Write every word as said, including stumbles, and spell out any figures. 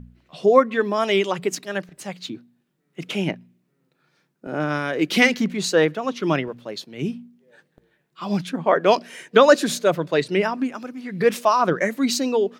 hoard your money like it's going to protect you. It can't. Uh, it can't keep you safe. Don't let your money replace me. I want your heart. Don't, don't let your stuff replace me. I'll be, I'm going to be your good father every single